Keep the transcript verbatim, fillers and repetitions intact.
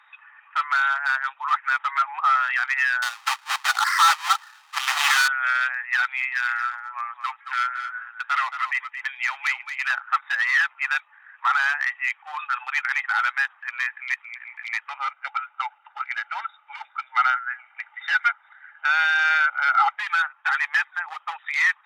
ثم يعني نقولوا احنا ثم يعني حالنا يعني تتراوح ما بين من يومين الى خمسة ايام. اذا معناها يكون المريض عليه العلامات اللي اللي, اللي تظهر قبل الدخول الى تونس ويمكن معناها الاكتشافه. اعطينا تعليماتنا والتوصيات